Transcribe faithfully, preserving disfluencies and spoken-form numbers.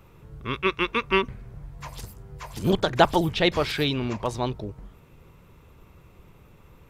М-м-м-м-м. Ну тогда получай по шейному позвонку.